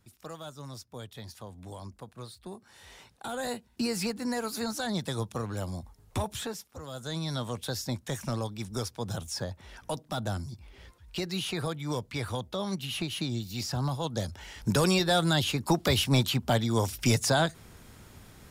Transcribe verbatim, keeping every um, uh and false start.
Wprowadzono społeczeństwo w błąd po prostu, ale jest jedyne rozwiązanie tego problemu. Poprzez wprowadzenie nowoczesnych technologii w gospodarce odpadami. Kiedyś się chodziło piechotą, dzisiaj się jeździ samochodem. Do niedawna się kupę śmieci paliło w piecach.